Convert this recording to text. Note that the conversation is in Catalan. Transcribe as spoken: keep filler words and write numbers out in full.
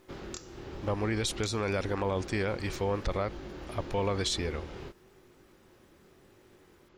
Va morir després d'una llarga malaltia i fou enterrat a Pola de Siero.